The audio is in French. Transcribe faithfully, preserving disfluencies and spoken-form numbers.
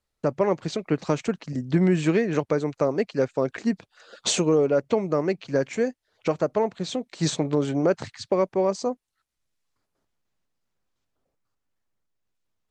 T'as pas l'impression que le trash talk il est démesuré? Genre par exemple, t'as un mec, il a fait un clip sur euh, la tombe d'un mec qui l'a tué. Genre, t'as pas l'impression qu'ils sont dans une matrix par rapport à ça?